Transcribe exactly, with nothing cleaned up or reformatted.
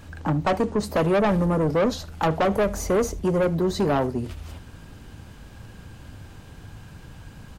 Amb pati posterior al número dos, al qual té accés i dret d'ús i gaudi.